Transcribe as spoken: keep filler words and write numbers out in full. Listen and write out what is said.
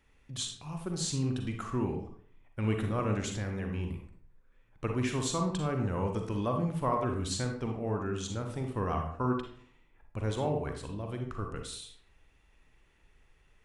often seem to be cruel, and we cannot understand their meaning. But we shall sometime know that the loving Father who sent them orders nothing for our hurt, but has always a loving purpose.